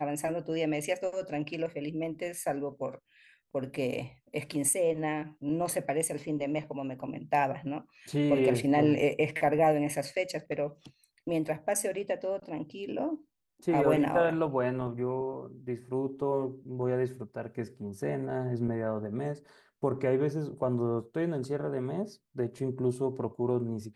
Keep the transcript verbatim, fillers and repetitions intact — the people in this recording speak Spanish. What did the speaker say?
avanzando tu día. Me decías todo tranquilo, felizmente, salvo por, porque es quincena, no se parece al fin de mes como me comentabas, ¿no? Porque al Sí, final con- eh, es cargado en esas fechas, pero mientras pase ahorita todo tranquilo, a sí, buena ahorita es hora. lo bueno. Yo disfruto, voy a disfrutar que es quincena, es mediado de mes, porque hay veces cuando estoy en el cierre de mes, de hecho incluso procuro ni siquiera